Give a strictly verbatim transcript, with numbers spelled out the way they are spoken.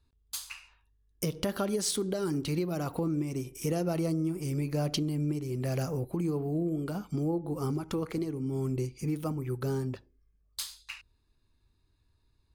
Ettaka ly'e Sudan teribalako mmere era balya nnyo emigaati n'emmere endala okuli obuwunga, muwogo, amatooke ne lumonde ebiva mu Uganda.